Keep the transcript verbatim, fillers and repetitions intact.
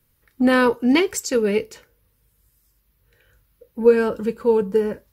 Now next to it we'll record the